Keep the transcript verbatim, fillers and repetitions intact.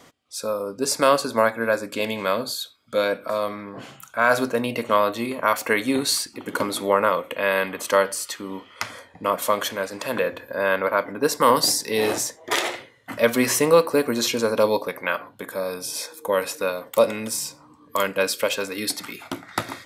So this mouse is marketed as a gaming mouse, but um, as with any technology, after use it becomes worn out and it starts to not function as intended. And what happened to this mouse is every single click registers as a double click now, because of course the buttons aren't as fresh as they used to be.